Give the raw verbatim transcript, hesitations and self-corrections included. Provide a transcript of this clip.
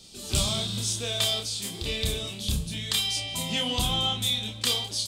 The darkness that you introduce, you want me to go